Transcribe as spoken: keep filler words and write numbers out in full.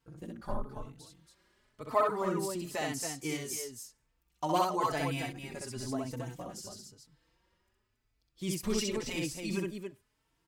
than Carter Williams. But Carter Williams' defense is a lot more dynamic because of his length and athleticism. He's pushing the pace even, even